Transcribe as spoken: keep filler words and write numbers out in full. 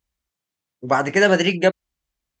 وبعد كده مدريد جاب